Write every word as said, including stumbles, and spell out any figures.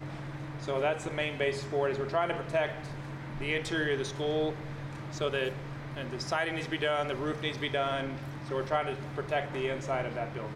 So that's the main basis for it, is we're trying to protect the interior of the school so that and the siding needs to be done, the roof needs to be done. So we're trying to protect the inside of that building.